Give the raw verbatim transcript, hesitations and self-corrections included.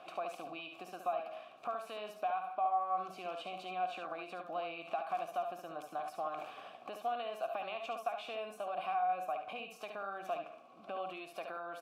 twice a week. This is like purses, bath bombs, you know, changing out your razor blade, that kind of stuff is in this next one. This one is a financial section, so it has like paid stickers, like bill due stickers,